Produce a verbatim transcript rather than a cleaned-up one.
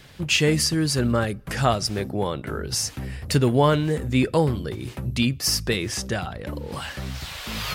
Chasers and my cosmic wanderers, to the one, the only Deep Space Dial.